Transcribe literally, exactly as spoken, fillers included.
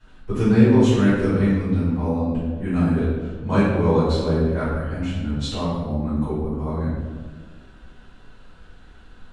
But the naval strength of England and Holland united might well excite apprehension in Stockholm and Copenhagen.